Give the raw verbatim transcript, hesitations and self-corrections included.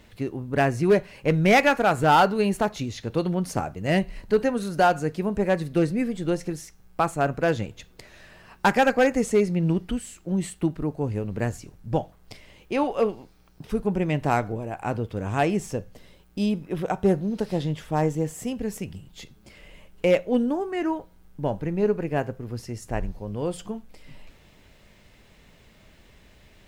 Porque o Brasil é, é mega atrasado em estatística, todo mundo sabe, né? Então temos os dados aqui, vamos pegar de dois mil e vinte e dois que eles passaram pra gente. A cada quarenta e seis minutos, um estupro ocorreu no Brasil. Bom, eu, eu fui cumprimentar agora a doutora Raíssa e a pergunta que a gente faz é sempre a seguinte. É, o número... Bom, primeiro, obrigada por vocês estarem conosco.